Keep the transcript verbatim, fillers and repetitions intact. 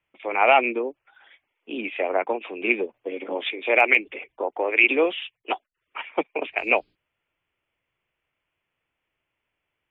zona nadando y se habrá confundido, pero sinceramente, cocodrilos, no. O sea, no.